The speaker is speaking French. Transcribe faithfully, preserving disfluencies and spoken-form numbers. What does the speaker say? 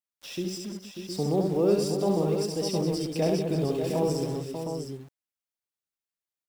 sont nombreuses tant dans l'expression musicale que dans les fanzines.